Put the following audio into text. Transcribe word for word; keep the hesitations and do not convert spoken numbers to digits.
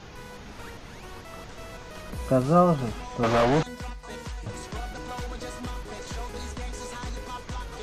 Сказал же, что зовут